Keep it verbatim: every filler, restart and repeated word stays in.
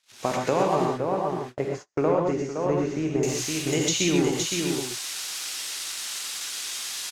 Pardono eksplodis fine ne ĉiu.